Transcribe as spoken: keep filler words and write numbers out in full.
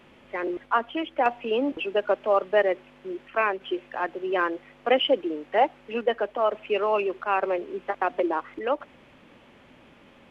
Aceștia fiind judecător Bereț Francisc Adrian, președinte, judecător Firoiu Carmen Isabela, loc